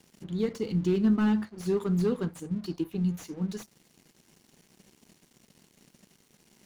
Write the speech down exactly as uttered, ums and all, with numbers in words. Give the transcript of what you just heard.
formulierte in Dänemark Søren Sørensen die Definition des